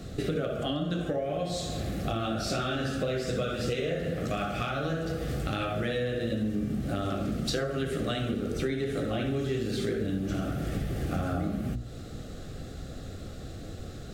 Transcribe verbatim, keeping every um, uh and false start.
Put up on the cross, uh, sign is placed above his head by Pilate. I uh, read in um, several different languages, three different languages. It's written in uh, um,